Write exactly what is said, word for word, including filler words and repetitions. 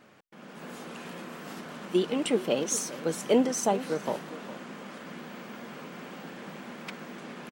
The interface was indecipherable.